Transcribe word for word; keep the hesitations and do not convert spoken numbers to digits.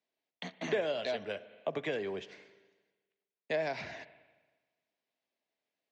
Det er ja. simpelthen. Og begavet jurist. Ja, ja.